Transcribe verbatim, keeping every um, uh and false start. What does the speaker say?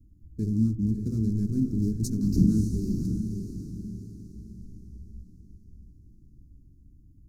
Pero una atmósfera de guerra impidió que se abandonara el proyecto.